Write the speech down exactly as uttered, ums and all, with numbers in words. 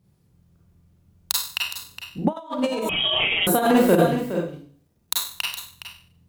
Ball ne fa ne fa bi.